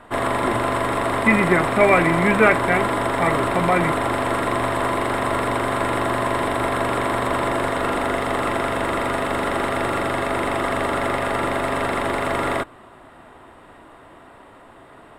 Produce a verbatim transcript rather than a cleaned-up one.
Gideceğim sabahleyin yüzerken, pardon sabahleyin